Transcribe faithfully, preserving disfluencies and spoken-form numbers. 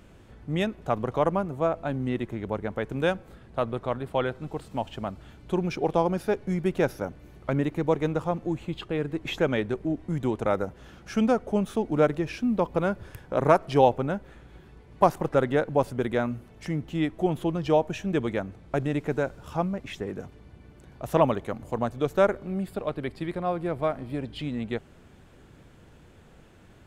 Men tadbirkorman va Amerikaga borgan paytimda tadbirkorlik faoliyatini ko'rsatmoqchiman. Turmush o'rtog'im esa uy bekasi. Amerikaga borganda ham u hech qayerda ishlamaydi, u uyda o'tiradi. Shunda konsul ularga shundoqqina rad javobini pasportlariga bosib bergan. Chunki konsulning javobi shunday bo'lgan: Amerikada hamma ishlaydi. Assalomu alaykum, hurmatli do'stlar, Mister Otabek T V kanaliga va Virginiyaga